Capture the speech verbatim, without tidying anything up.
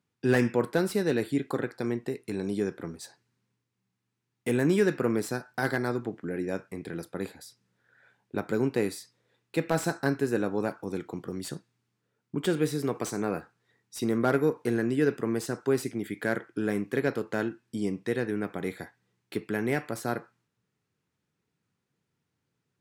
La importancia de elegir correctamente el anillo de promesa. El anillo de promesa ha ganado popularidad entre las parejas. La pregunta es, ¿qué pasa antes de la boda o del compromiso? Muchas veces no pasa nada. Sin embargo, el anillo de promesa puede significar la entrega total y entera de una pareja que planea pasar